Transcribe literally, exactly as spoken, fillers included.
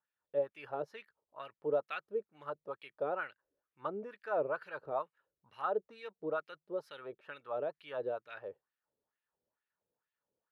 ऐतिहासिक और पुरातात्विक महत्व के कारण मंदिर का रखरखाव भारतीय पुरातत्व सर्वेक्षण द्वारा किया जाता है।